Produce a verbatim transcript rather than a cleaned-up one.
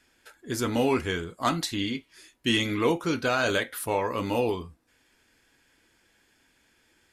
is a molehill, "anti" being local dialect for a mole.